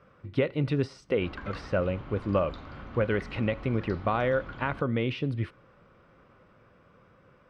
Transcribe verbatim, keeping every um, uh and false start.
Get into the state of selling with love, whether it's connecting with your buyer, affirmations before